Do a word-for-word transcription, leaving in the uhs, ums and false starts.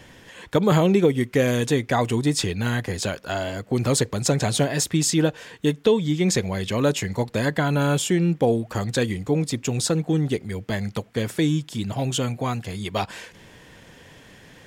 咁啊，喺呢個月嘅即係較早之前呢，其實誒、呃、罐頭食品生產商 S P C 咧，亦都已經成為咗咧全國第一間啦，宣布強制員工接種新冠疫苗病毒嘅非健康相關企業啊。